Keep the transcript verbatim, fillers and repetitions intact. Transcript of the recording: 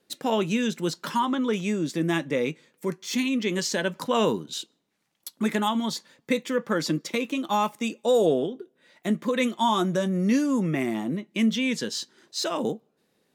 Paul used was commonly used in that day for changing a set of clothes. We can almost picture a person taking off the old and putting on the new man in Jesus. So,